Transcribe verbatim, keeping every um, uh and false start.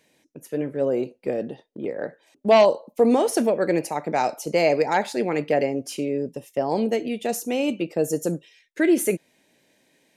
It's been a really good year. Well, for most of what we're going to talk about today, we actually want to get into the film that you just made because it's a pretty significant